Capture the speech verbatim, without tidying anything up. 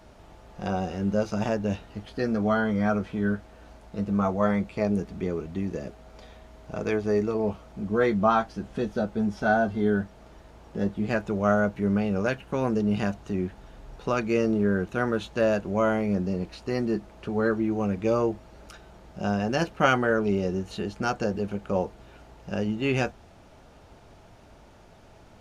uh, and thus I had to extend the wiring out of here into my wiring cabinet to be able to do that. Uh, there's a little gray box that fits up inside here that you have to wire up your main electrical, and then you have to plug in your thermostat wiring and then extend it to wherever you want to go. Uh, and that's primarily it. It's, it's not that difficult. Uh, you do have